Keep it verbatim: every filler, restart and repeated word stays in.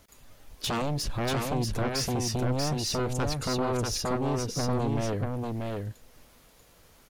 James Harvey Doxey Senior served as Cornwallis County's only mayor.